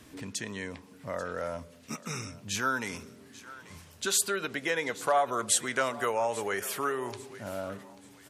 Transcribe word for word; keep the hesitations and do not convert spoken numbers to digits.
Continue our uh, journey. Just through the beginning of Proverbs, we don't go all the way through. Uh,